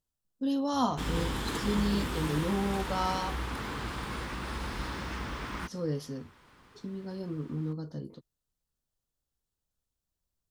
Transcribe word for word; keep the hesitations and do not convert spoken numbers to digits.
それは、えっと、普通に、えっと、洋画、そうです。君が読む物語と。